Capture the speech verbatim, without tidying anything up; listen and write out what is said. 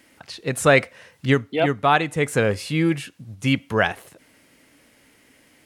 It's like your yep. your body takes a huge deep breath.